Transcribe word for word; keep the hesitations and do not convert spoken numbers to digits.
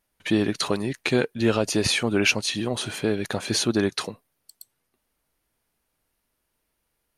Depuis l'électronique, l'irradiation de l'échantillon se fait avec un faisceau d'électrons.